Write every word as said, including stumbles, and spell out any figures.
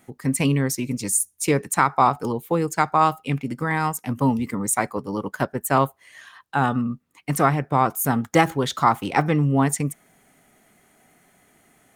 container, so you can just tear the top off, the little foil top off, empty the grounds, and boom, you can recycle the little cup itself. Um, and so I had bought some Death Wish coffee. I've been wanting